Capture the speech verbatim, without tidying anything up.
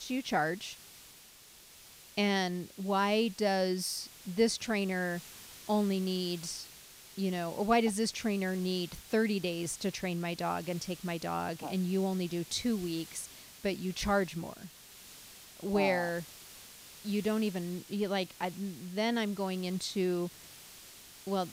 you charge? And why does this trainer only need, you know, or why does this trainer need thirty days to train my dog and take my dog, and you only do two weeks, but you charge more? Where you don't even, you like, I, then I'm going into, well,